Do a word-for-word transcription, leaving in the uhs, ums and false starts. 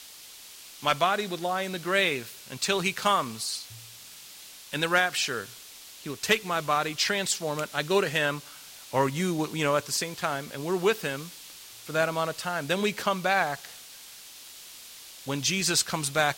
My body would lie in the grave until he comes in the rapture. He will take my body, transform it. I go to him, or you, you know, at the same time, and we're with him for that amount of time. Then we come back when Jesus comes back